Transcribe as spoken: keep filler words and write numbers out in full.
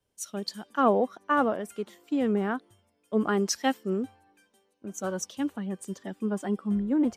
heute auch, aber es geht vielmehr um ein Treffen, und zwar das Kämpferherzen-Treffen, was ein Community